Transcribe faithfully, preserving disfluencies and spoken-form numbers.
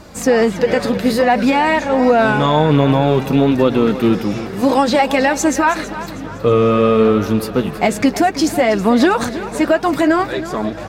C'est peut-être plus de la bière ou... Euh... Non, non, non, tout le monde boit de, de, de tout. Vous rangez à quelle heure ce soir ? Euh, je ne sais pas du tout. Est-ce que toi tu sais ? Bonjour, c'est quoi ton prénom ? Alexandre.